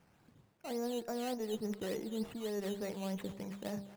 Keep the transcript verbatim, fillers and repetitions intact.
I really, I really listen to it. You can see that there's like more interesting stuff.